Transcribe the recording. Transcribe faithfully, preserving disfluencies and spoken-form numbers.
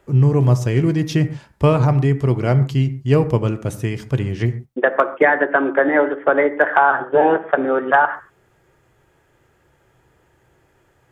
نورو مسایلو دي چې په همدې پروګرام کې یو په بل پسې خپرېږي. د پکتیا د تمکنۍ ولسوالۍ څخه زه سمیع الله